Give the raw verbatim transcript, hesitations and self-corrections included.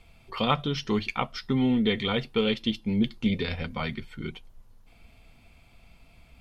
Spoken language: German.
Demokratisch durch Abstimmung der gleichberechtigten Mitglieder herbeigeführt.